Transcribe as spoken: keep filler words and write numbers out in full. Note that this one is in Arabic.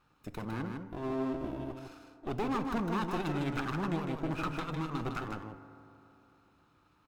انت كمان و... ودايما بكون ناطر انه يدعموني ويكونوا حبة انه انا بتقرب.